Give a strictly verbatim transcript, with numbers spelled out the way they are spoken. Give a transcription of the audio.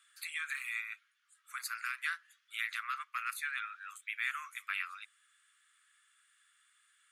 Castillo de Fuensaldaña y el llamado Palacio de los Vivero en Valladolid.